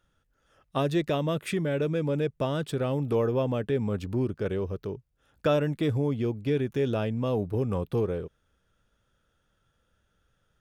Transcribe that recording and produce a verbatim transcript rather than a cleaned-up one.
આજે કામાક્ષી મેડમે મને પાંચ રાઉન્ડ દોડવા માટે મજબૂર કર્યો હતો કારણ કે હું યોગ્ય રીતે લાઈનમાં ઊભો નહોતો રહ્યો.